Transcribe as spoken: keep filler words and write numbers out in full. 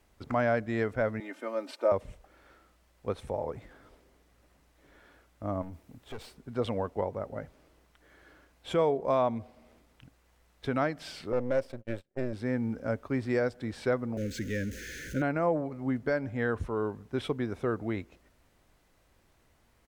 My idea of having you fill in stuff was folly. Um, it just it doesn't work well that way. So um, tonight's uh, message is, is in Ecclesiastes seven once again, and I know we've been here for this will be the third week.